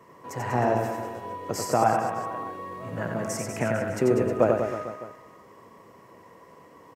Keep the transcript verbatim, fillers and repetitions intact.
to have a style. And that might seem counterintuitive, but